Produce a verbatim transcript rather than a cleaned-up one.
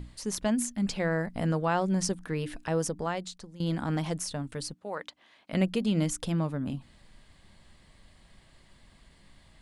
Suspense and terror and the wildness of grief, I was obliged to lean on the headstone for support, and a giddiness came over me.